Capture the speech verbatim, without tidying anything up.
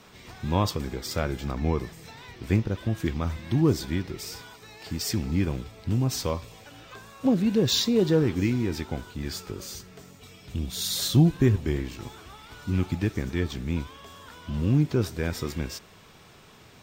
Nosso aniversário de namoro vem para confirmar duas vidas que se uniram numa só. Uma vida cheia de alegrias e conquistas. Um super beijo. E no que depender de mim, muitas dessas mensagens